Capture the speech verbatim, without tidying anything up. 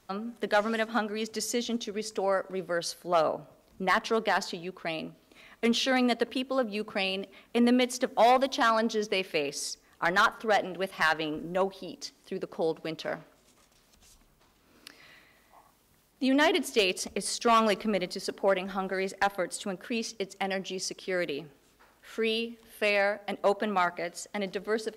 the government of Hungary's decision to restore reverse flow, natural gas to Ukraine, ensuring that the people of Ukraine, in the midst of all the challenges they face, are not threatened with having no heat through the cold winter. The United States is strongly committed to supporting Hungary's efforts to increase its energy security. Free, fair, and open markets and a diverse